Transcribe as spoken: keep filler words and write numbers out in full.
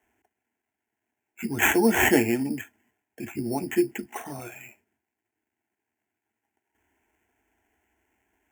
He was so ashamed that he wanted to cry.